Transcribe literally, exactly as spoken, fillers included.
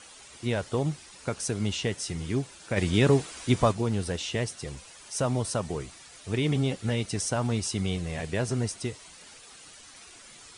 И о том, как совмещать семью, карьеру и погоню за счастьем, само собой, времени на эти самые семейные обязанности